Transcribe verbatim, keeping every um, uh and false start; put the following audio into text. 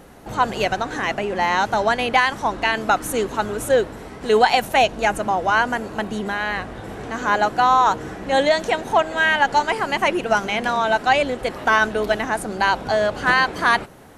ความละเอียดมันต้องหายไปอยู่แล้วแต่ว่าในด้านของการแบบสื่อความรู้สึกหรือว่าเอฟเฟกต์อยากจะบอกว่ามันมันดีมากนะคะแล้วก็เนื้อเรื่องเข้มข้นมากแล้วก็ไม่ทำให้ใครผิดหวังแน่นอนแล้วก็อย่าลืมติดตามดูกันนะคะสำหรับเออภาคพัด